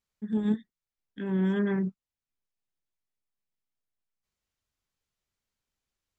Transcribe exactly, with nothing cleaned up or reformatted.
อือฮึอืม